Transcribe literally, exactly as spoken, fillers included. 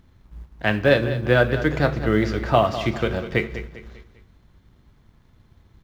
And then there are different categories of cars she could have picked.